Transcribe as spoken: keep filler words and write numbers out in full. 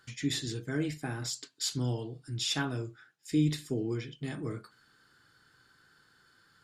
produces a very fast, small and shallow feed-forward network.